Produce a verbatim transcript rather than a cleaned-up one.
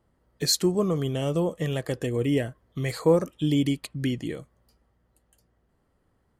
Estuvo nominado en la categoría "Mejor Lyric Video".